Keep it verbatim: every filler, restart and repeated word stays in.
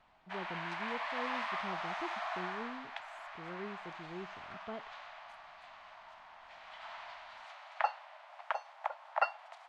like a media close, because that's a very scary situation. But